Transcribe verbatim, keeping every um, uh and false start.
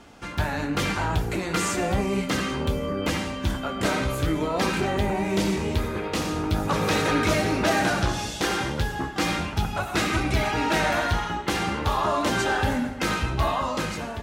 And I can say I got through okay. I think I'm getting better. I think I'm getting better all the time, all the time.